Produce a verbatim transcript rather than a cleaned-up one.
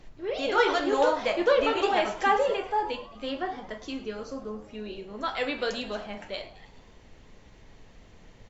really they don't even know don't, that you don't they even really know have sekali later they, they even have the kids they also don't feel it you know not everybody will have that